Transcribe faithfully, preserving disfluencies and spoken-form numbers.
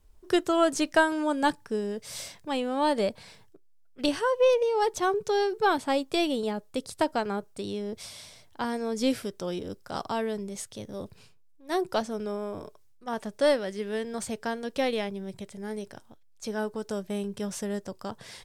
と時間もなく、まあ今までリハビリはちゃんとまあ最低限やってきたかなっていうあの自負というかあるんですけど、なんかそのまあ例えば自分のセカンドキャリアに向けて何か違うことを勉強するとか